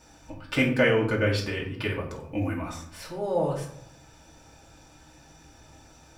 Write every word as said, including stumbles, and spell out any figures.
見解をお伺いしていければと思います。そう